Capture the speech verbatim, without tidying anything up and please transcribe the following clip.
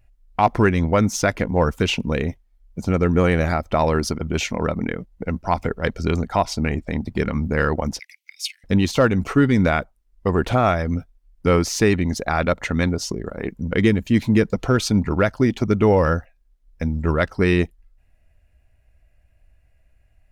operating one second more efficiently, it's another million and a half dollars of additional revenue and profit, right? Because it doesn't cost them anything to get them there one second faster. And you start improving that over time, those savings add up tremendously, right? And again, if you can get the person directly to the door and directly